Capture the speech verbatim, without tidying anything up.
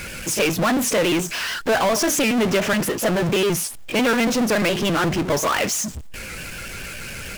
phase one studies, but also seeing the difference that some of these interventions are making on people's lives.